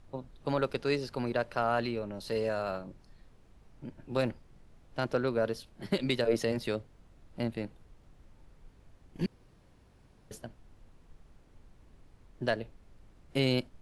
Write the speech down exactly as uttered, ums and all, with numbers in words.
O como lo que tú dices, como ir a Cali o no sé, a... Bueno, tantos lugares, Villavicencio, en fin. Está. Dale. Eh,